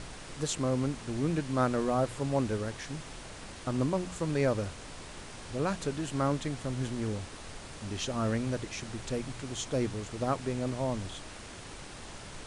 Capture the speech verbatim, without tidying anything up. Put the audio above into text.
At this moment the wounded man arrived from one direction, and the monk from the other, the latter dismounting from his mule, and desiring that it should be taken to the stables without being unharnessed.